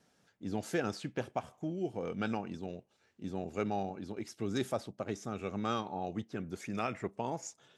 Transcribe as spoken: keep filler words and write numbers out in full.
Ils ont fait un super parcours. Euh, maintenant, ils ont, ils ont vraiment ils ont explosé face au Paris Saint-Germain en huitième de finale, je pense.